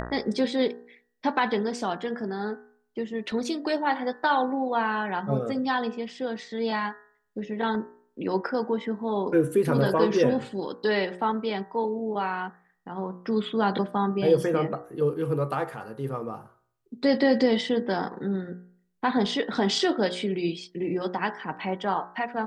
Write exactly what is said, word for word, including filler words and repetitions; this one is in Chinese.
那就是他把整个小镇可能就是重新规划它的道路啊，然后增嗯，加了一些设施呀，就是让游客过去后会非常的住得更舒方便，服，对，方便购物啊，然后住宿啊都方还有非常便一些。打有有很多打卡的地方吧。对对对，是的，嗯，它很适很适合去旅旅游打卡拍照，拍出来